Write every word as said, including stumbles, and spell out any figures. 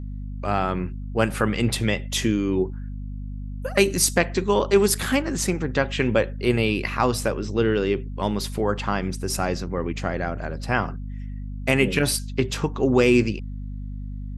um, went from intimate to a spectacle. It was kind of the same production, but in a house that was literally almost four times the size of where we tried out out of town. And it just, it took away the